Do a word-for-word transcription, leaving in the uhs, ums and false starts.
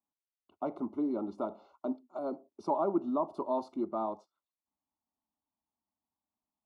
I completely understand. And uh, so I would love to ask you about